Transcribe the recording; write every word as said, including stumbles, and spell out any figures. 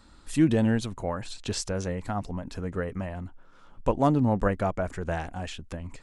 Few dinners, of course, just as a compliment to the great man. But London will break up after that, I should think.